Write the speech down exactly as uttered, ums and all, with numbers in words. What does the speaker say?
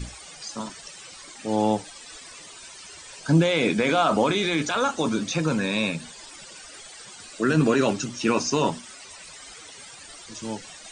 있어. 어. 근데 내가 머리를 잘랐거든, 최근에. 원래는 머리가 엄청 길었어. 그래서